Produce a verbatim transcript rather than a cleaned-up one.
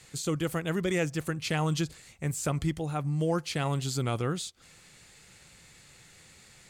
is so different. Everybody has different challenges, and some people have more challenges than others.